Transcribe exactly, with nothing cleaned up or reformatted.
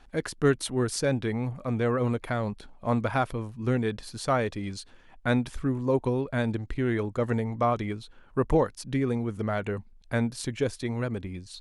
Experts were sending, on their own account, on behalf of learned societies, and through local and imperial governing bodies, reports dealing with the matter and suggesting remedies.